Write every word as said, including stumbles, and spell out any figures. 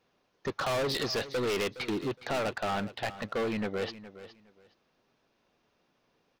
The college is affiliated to Uttarakhand Technical University.